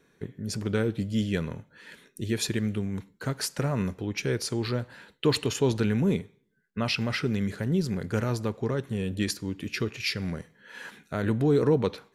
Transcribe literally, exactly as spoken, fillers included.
не соблюдают гигиену. И я все время думаю, как странно, получается уже то, что создали мы, наши машины и механизмы, гораздо аккуратнее действуют и четче, чем мы. А любой робот,